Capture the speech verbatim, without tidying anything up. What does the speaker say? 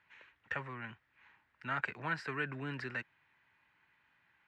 covering. Knock it. Once the red winds are like